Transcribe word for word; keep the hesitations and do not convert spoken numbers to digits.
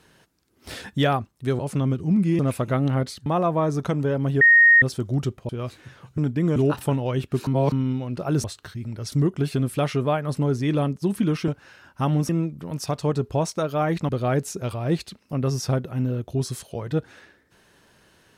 Ja, wir offen damit umgehen in der Vergangenheit. Normalerweise können wir ja immer hier, dass wir gute Post, ja, und Dinge Lob von euch bekommen und alles Post kriegen. Das ist möglich. Eine Flasche Wein aus Neuseeland. So viele schöne haben uns, in, uns hat heute Post erreicht, noch bereits erreicht. Und das ist halt eine große Freude.